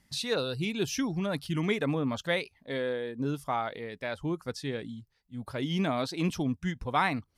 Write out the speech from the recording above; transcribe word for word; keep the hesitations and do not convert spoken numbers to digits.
marcherede hele syv hundrede kilometer mod Moskva, øh, nede fra øh, deres hovedkvarter i, i Ukraine, og også indtog en by på vejen.